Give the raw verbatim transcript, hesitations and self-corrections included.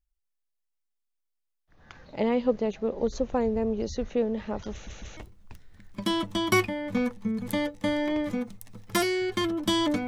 And I hope that you will also find them useful and helpful.